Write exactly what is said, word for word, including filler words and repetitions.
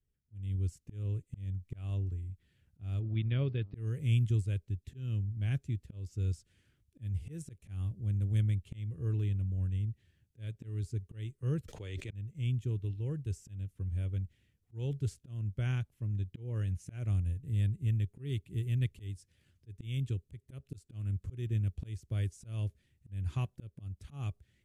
when he was still in Galilee. Uh, we know that there were angels at the tomb. Matthew tells us in his account, when the women came early in the morning, that there was a great earthquake, and an angel of the Lord descended from heaven, rolled the stone back from the door and sat on it. And in the Greek, it indicates that the angel picked up the stone and put it in a place by itself and then hopped up on top.